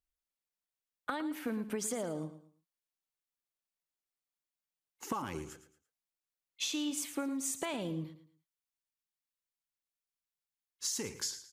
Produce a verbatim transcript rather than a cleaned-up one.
I'm from Brazil. five. She's from Spain. six.